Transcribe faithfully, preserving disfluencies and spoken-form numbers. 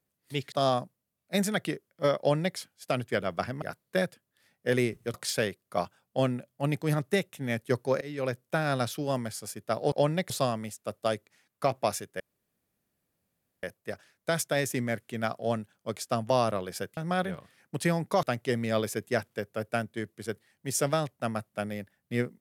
Miksi? Uh, ensinnäkin uh, onneksi sitä nyt viedään vähemmän jätteet. Eli joksi seikkaa on, on niin kuin ihan tekninen, että joko ei ole täällä Suomessa sitä onneksi saamista tai kapasiteettia. Tästä esimerkkinä on oikeastaan vaaralliset määrin, mutta siihen on kahtain kemialliset jätteet tai tämän tyyppiset, missä välttämättä niin, niin